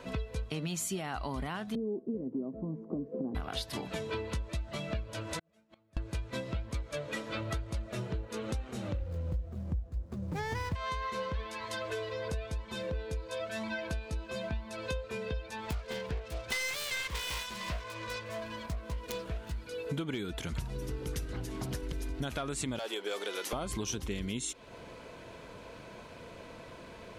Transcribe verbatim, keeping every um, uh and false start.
Emisija o radiju i radiofonskom stvaralaštvu. Dobro jutro. Na talasima Radio Beograda dva slušate emisiju